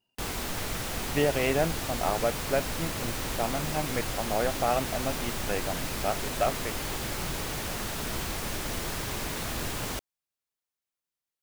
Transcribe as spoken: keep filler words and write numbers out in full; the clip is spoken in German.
Wir reden von Arbeitsplätzen im Zusammenhang mit erneuerbaren Energieträgern. Das ist auch richtig.